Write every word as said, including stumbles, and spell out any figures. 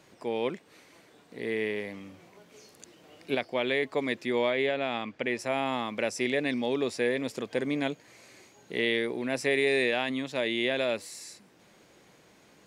alcohol, eh, la cual le cometió ahí a la empresa Brasilia en el módulo C de nuestro terminal eh, una serie de daños ahí a las